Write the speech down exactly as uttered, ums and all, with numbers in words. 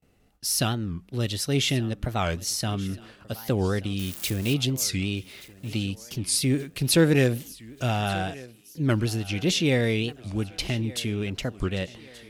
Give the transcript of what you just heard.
some legislation that provides some authority to an agency, the consu- conservative uh, members of the judiciary would tend to interpret it